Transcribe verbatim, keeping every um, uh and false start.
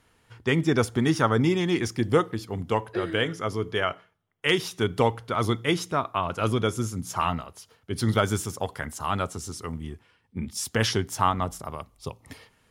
Denkt ihr, das bin ich? Aber nee, nee, nee, es geht wirklich um Doktor Banks, also der echte Doktor, also ein echter Arzt. Also das ist ein Zahnarzt. Beziehungsweise ist das auch kein Zahnarzt, das ist irgendwie ein Special-Zahnarzt, aber so.